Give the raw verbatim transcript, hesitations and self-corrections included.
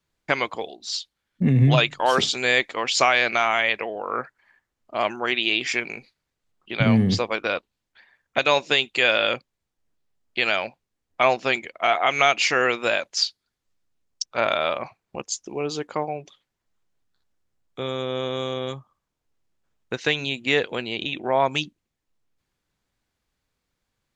chemicals hmm like arsenic or cyanide or um, radiation, you know, Mm. stuff like that. I don't think, uh, you know, I don't think I, I'm not sure that uh, what's the, what is it called? Uh, the thing you get when you eat raw meat.